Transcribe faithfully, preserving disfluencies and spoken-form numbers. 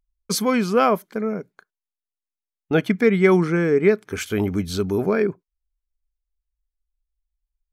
свой завтрак. Но теперь я уже редко что-нибудь забываю.